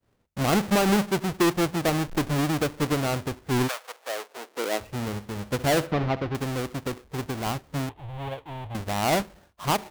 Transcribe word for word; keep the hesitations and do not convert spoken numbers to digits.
Manchmal müsste sich Beethoven damit begnügen, dass sogenannte Fehlerverzeichnisse erschienen sind. Das heißt, man hat also den Notentext so belassen, wie er eben war, hat